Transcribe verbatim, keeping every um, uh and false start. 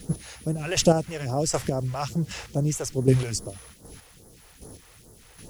Wenn alle Staaten ihre Hausaufgaben machen, dann ist das Problem lösbar.